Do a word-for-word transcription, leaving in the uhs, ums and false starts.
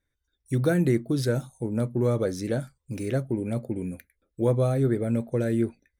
Uganda ekuza olunaku lw'abazira ng'era ku lunaku luno wabaayo be banokolayo